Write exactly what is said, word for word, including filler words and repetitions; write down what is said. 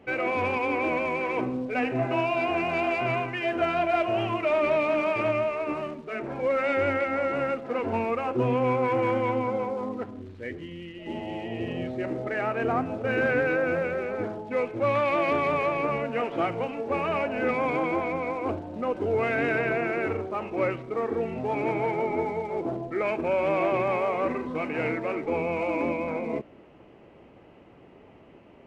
Pero la indómita bravura de vuestro corazón, seguí siempre adelante, yo os acompaño, no tuerzan vuestro rumbo la farsa ni el baldón.